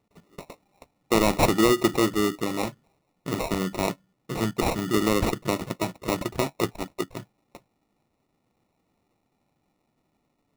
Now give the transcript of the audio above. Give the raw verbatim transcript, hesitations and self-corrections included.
Para partir de este tema, es imprescindible hacer práctica, práctica y práctica.